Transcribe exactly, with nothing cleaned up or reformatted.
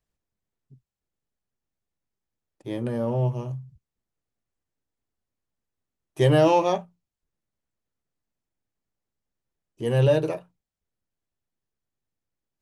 Tiene hoja. Tiene hoja. Tiene letra.